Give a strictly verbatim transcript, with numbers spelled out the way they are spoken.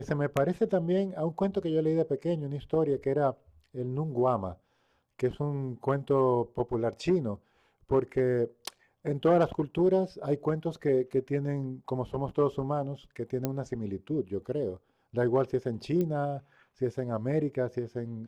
se me parece también a un cuento que yo leí de pequeño, una historia que era el Nunguama, que es un cuento popular chino, porque en todas las culturas hay cuentos que, que tienen, como somos todos humanos, que tienen una similitud, yo creo. Da igual si es en China, si es en América, si es en